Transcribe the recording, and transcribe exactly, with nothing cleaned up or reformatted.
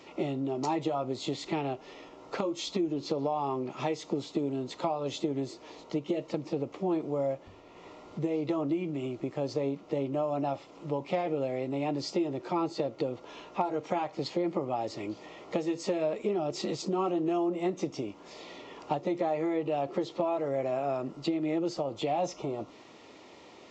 And uh, my job is just kind of coach students along, high school students, college students, to get them to the point where they don't need me because they, they know enough vocabulary and they understand the concept of how to practice for improvising. Because it's a, you know, it's, it's not a known entity. I think I heard uh, Chris Potter at a um, Jamie Ebersol jazz camp.